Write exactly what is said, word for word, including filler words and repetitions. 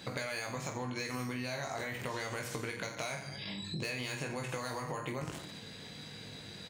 तो पहला यहाँ पर सपोर्ट देखने को मिल जाएगा। अगर स्टॉक यहाँ पर इसको ब्रेक करता है देन यहाँ से वो स्टॉक यहाँ पर फोर्टी वन